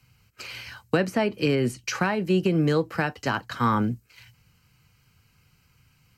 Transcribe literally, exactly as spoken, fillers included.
Website is try vegan meal prep dot com.